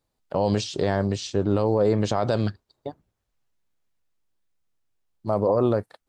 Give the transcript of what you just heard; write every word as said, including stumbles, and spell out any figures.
هو مش يعني مش اللي هو ايه، مش عدم. ما بقول لك